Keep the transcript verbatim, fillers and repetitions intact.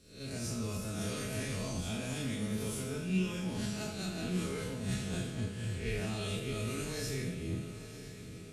Cansando bastante hoy, ¿eh? Vamos, con el café no vemos.